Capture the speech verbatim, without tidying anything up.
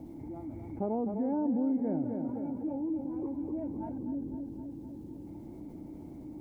Taroziga ham bo'yga.